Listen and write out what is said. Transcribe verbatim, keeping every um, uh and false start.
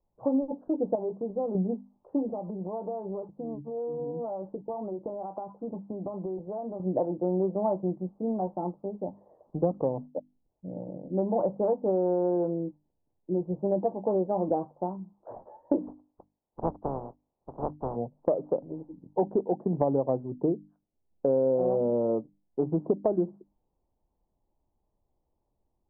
Premier truc, c'était avec les gens, le big truc, genre Big Brother is watching you, euh, je sais quoi, on met les caméras partout, donc c'est une bande de jeunes, dans une, avec une maison, avec une piscine, machin, un truc. D'accord. Euh, mais bon, et c'est vrai que, mais je sais même pas pourquoi les gens regardent ça. Bon, ça, ça- aucune, aucune valeur ajoutée. Ouais. Euh, je sais pas le.